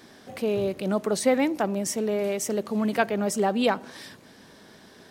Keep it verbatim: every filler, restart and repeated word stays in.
Que, que no proceden, también se, le, se les comunica que no es la vía.